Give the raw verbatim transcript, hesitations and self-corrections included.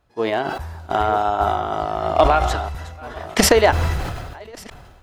को यहाँ अभाव छ। त्यसैले